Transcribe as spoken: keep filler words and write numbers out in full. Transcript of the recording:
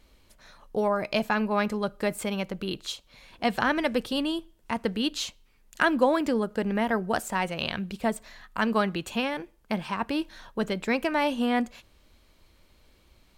or if I'm going to look good sitting at the beach. If I'm in a bikini at the beach, I'm going to look good no matter what size I am, because I'm going to be tan and happy with a drink in my hand